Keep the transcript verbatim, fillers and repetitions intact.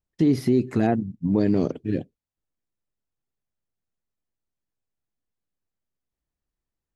Sí, sí, claro. Bueno, mira,